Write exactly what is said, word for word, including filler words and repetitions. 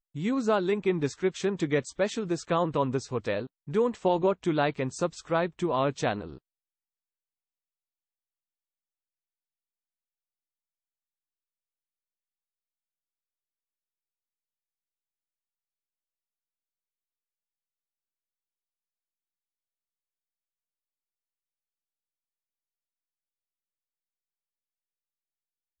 Use our link in description to get special discount on this hotel. Don't forget to like and subscribe to our channel.